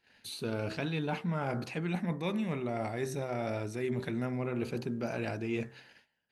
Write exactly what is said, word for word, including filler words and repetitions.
بس آه، خلي اللحمة، بتحب اللحمة الضاني ولا عايزها زي ما كلناها المرة اللي فاتت بقى العادية؟